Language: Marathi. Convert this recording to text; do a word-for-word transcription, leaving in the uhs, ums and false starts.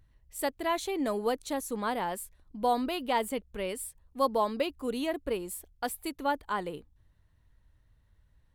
सतराशे नव्वदच्या सुमारास बॉम्बे गॅझेट प्रेस व बॉम्बे कुरिअर प्रेस अस्तित्वात आले.